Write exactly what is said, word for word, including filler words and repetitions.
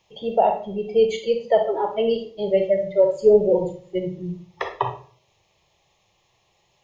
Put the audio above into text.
Tiefe Aktivität stets davon abhängig, in welcher Situation wir uns befinden.